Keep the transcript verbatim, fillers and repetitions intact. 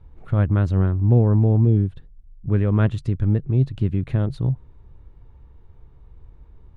cried Mazarin, more and more moved. "Will your Majesty permit me to give you counsel?"